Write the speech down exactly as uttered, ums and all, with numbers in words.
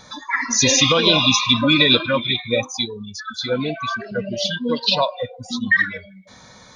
Se si vogliono distribuire le proprie creazioni esclusivamente sul proprio sito, ciò è possibile.